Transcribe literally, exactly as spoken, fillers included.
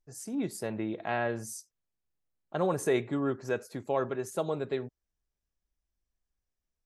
to see you, Cindy, as, I don't want to say a guru because that's too far, but as someone that they